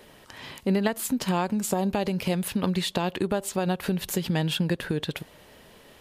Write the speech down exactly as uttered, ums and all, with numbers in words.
In den letzten Tagen seien bei den Kämpfen um die Stadt über zweihundertfünfzig Menschen getötet worden.